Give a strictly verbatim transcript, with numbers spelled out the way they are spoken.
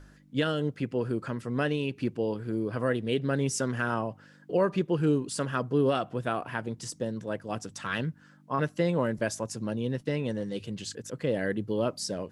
young, people who come from money, people who have already made money somehow, or people who somehow blew up without having to spend like lots of time on a thing or invest lots of money in a thing. And then they can just, it's okay, I already blew up, so